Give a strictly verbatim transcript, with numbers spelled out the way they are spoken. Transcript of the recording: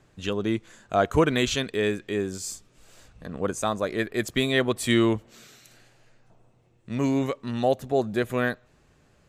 agility. Uh, coordination is, is, and what it sounds like, it, it's being able to move multiple different